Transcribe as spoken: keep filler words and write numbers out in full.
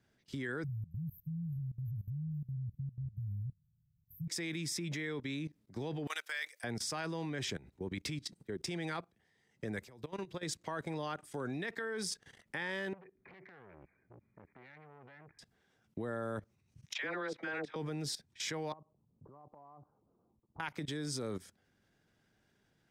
here. six eighty C J O B, Global Winnipeg, and Silo Mission will be te- they're teaming up in the Kildonan Place parking lot for Knickers and Kickers. It's the annual event where generous Manitobans show up, drop off packages of